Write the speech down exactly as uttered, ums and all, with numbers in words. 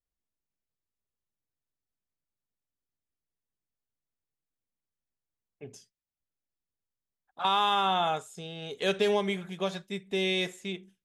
Ah, sim. Eu tenho um amigo que gosta de ter esse.